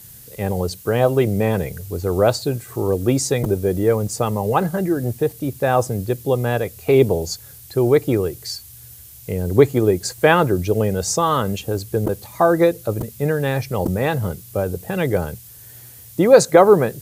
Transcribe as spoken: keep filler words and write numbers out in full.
Analyst Bradley Manning was arrested for releasing the video and some one hundred fifty thousand diplomatic cables to WikiLeaks. And WikiLeaks founder Julian Assange has been the target of an international manhunt by the Pentagon. The U S government